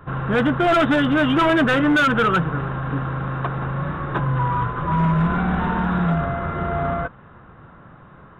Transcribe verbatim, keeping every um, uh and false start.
네, 좀 빼놓으세요. 이거, 이거 그냥 내린 다음에 들어가시라고.